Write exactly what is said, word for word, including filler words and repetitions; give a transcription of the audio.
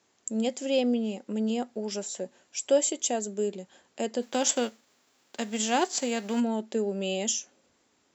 нет времени мне ужасы что сейчас были это то что обижаться я думала ты умеешь